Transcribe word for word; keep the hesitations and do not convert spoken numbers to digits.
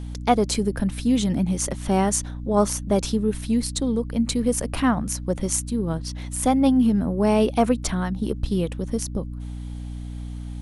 Added to the confusion in his affairs was that he refused to look into his accounts with his steward, sending him away every time he appeared with his book.